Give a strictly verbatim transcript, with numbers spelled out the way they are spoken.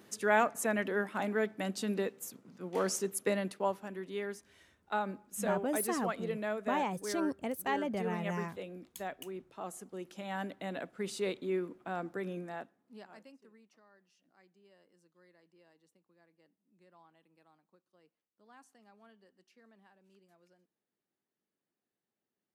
Drought, Senator Heinrich mentioned it's the worst it's been in twelve hundred years. Um, so I just want you to know that we're, we're doing everything that we possibly can, and appreciate you um, bringing that. Yeah, I think the recharge idea is a great idea. I just think we got to get get on it and get on it quickly. The last thing I wanted to, the chairman had a meeting. I was in.